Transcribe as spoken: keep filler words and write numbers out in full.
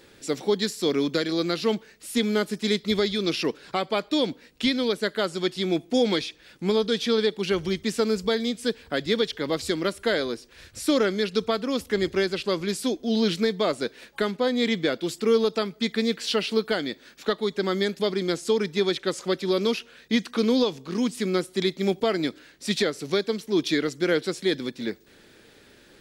В ходе ссоры ударила ножом семнадцатилетнего юношу, а потом кинулась оказывать ему помощь. Молодой человек уже выписан из больницы, а девочка во всем раскаялась. Ссора между подростками произошла в лесу у лыжной базы. Компания ребят устроила там пикник с шашлыками. В какой-то момент во время ссоры девочка схватила нож и ткнула в грудь семнадцатилетнему парню. Сейчас в этом случае разбираются следователи.